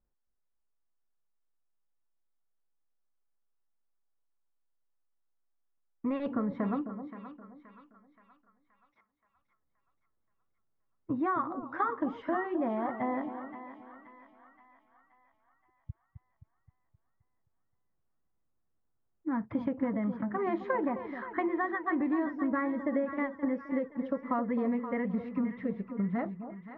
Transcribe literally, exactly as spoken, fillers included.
Neyi konuşalım? Ya kanka şöyle e, ha, teşekkür ederim kankam. Ya şöyle hani zaten biliyorsun ben lisedeyken de sürekli çok fazla yemeklere düşkün bir çocuktum hep.